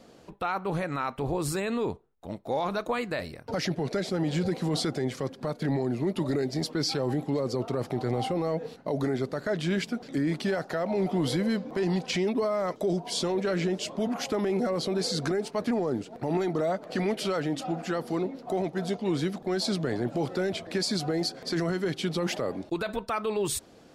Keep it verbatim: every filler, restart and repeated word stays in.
O deputado Renato Roseno concorda com a ideia. Acho importante na medida que você tem, de fato, patrimônios muito grandes, em especial vinculados ao tráfico internacional, ao grande atacadista, e que acabam, inclusive, permitindo a corrupção de agentes públicos também em relação a esses grandes patrimônios. Vamos lembrar que muitos agentes públicos já foram corrompidos, inclusive, com esses bens. É importante que esses bens sejam revertidos ao Estado. O deputado Lúcio